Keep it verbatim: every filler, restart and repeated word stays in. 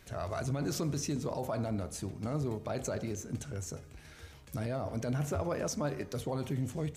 habe. Also man ist so ein bisschen so aufeinander zu, ne? So beidseitiges Interesse. Naja, und dann hat sie aber erstmal, das war natürlich ein Feucht,